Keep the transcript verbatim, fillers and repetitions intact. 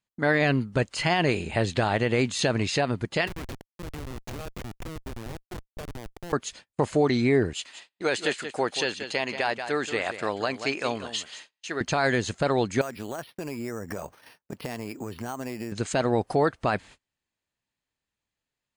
Marianne Batani has died at age seventy-seven. Batani for forty years. U S District Court says Batani died Thursday after a lengthy illness. She retired as a federal judge less than a year ago. Batani was nominated to the federal court by